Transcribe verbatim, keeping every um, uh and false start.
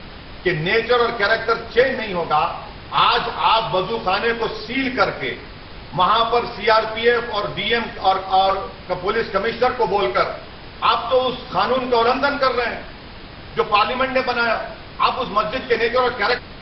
कि नेचर और character change नहीं होगा। आज आप वजू खाने को सील करके वहां पर सीआरपीएफ और डीएम और, और पुलिस कमिश्नर को बोलकर आप तो उस कानून का उल्लंघन कर रहे हैं जो पार्लियामेंट ने बनाया। आप उस मस्जिद के नेचर और कैरेक्टर